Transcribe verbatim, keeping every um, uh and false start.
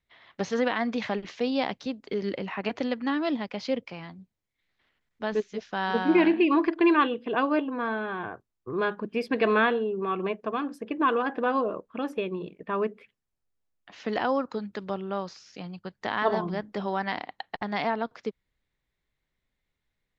بس لازم يبقى عندي خلفية أكيد ال- الحاجات اللي بنعملها كشركة يعني. بس بالظبط. ف بس انت اوريدي ممكن تكوني مع ال- في الاول ما ما كنتيش مجمعه المعلومات طبعا، بس اكيد مع الوقت بقى خلاص يعني اتعودتي. في الأول كنت بلاص، يعني كنت قاعدة طبعا. بجد. هو أنا أنا إيه علاقتي